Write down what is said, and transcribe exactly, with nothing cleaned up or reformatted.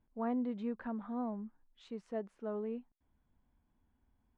"When did you come home?" she said slowly.